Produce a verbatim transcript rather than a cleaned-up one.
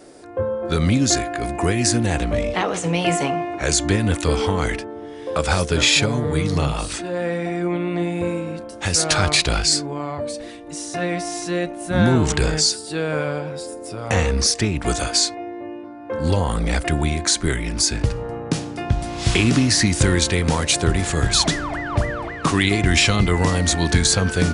The music of Grey's Anatomy. That was amazing. Has been at the heart of how the show we love has touched us, moved us, and stayed with us long after we experience it. A B C Thursday, March thirty-first. Creator Shonda Rhimes will do something